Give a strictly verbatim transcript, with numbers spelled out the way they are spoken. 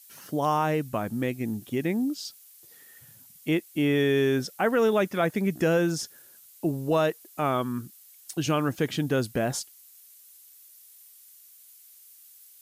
Fly by Megan Giddings. It is, I really liked it. I think it does what um, genre fiction does best.